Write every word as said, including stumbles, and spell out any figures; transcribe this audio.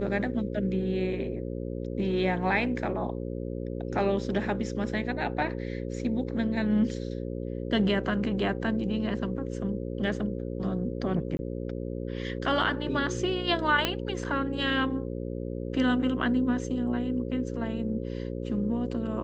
kadang nonton di di yang lain kalau kalau sudah habis masanya, karena apa, sibuk dengan kegiatan-kegiatan jadi nggak sempat nggak sem sempat nonton gitu. Kalau animasi yang lain, misalnya film-film animasi yang lain mungkin selain Jumbo atau